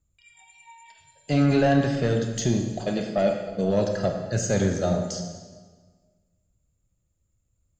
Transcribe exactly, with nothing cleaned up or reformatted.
England failed to qualify for the World Cup as a result.